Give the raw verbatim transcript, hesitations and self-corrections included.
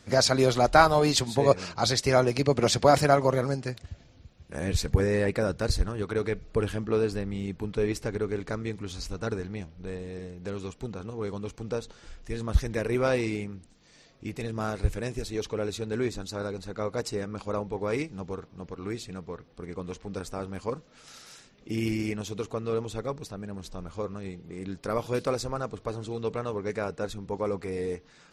Que ha salido Zlatanovic, un sí. poco has estirado el equipo, pero ¿se puede hacer algo realmente? A ver, se puede, hay que adaptarse, ¿no? Yo creo que, por ejemplo, desde mi punto de vista, creo que el cambio incluso esta tarde, el mío, de, de los dos puntas, ¿no? Porque con dos puntas tienes más gente arriba y, y tienes más referencias. Ellos con la lesión de Luis han sacado, han sacado caché y han mejorado un poco ahí, no por no por Luis, sino por porque con dos puntas estabas mejor. Y nosotros cuando lo hemos sacado, pues también hemos estado mejor, ¿no? Y, y el trabajo de toda la semana pues pasa en segundo plano porque hay que adaptarse un poco a lo que